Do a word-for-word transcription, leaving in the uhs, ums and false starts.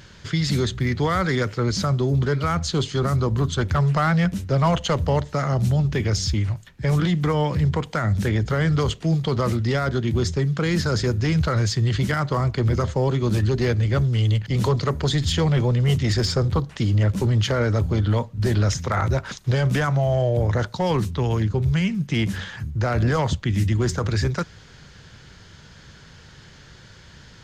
fisico e spirituale che attraversando Umbria e Lazio, sfiorando Abruzzo e Campania, da Norcia porta a Monte Cassino. È un libro importante che, traendo spunto dal diario di questa impresa, si addentra nel significato anche metaforico degli odierni cammini, in contrapposizione con i miti sessantottini, a cominciare da quello della strada. Noi abbiamo raccolto i commenti dagli ospiti di questa presentazione.